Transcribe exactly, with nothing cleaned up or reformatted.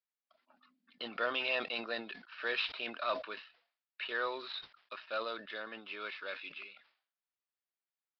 In Birmingham, England, Frisch teamed up with Peierls, a fellow German Jewish refugee.